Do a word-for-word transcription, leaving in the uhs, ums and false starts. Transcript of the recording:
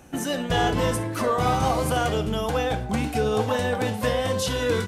And madness crawls out of nowhere. We go where adventure